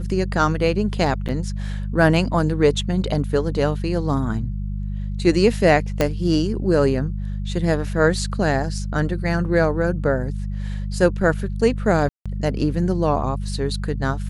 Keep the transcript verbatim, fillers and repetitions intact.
of the accommodating captains running on the Richmond and Philadelphia line, to the effect that he, William, should have a first-class Underground Railroad berth, so perfectly private that even the law officers could not